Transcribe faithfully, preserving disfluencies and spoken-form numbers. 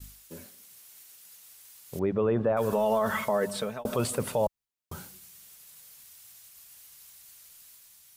We believe that with all our hearts, so help us to follow.